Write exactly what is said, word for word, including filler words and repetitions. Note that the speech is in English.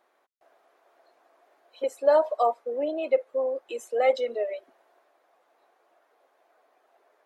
His love of Winnie the Pooh is legendary.